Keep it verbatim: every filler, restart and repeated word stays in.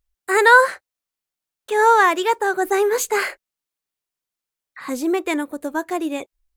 あの、今日はありがとうございました。初めてのことばかりで